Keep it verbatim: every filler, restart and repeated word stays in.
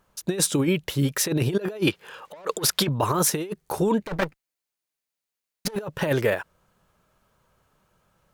उसने सुई ठीक से नहीं लगाई और उसकी बांह से खून टपक जगह फैल गया।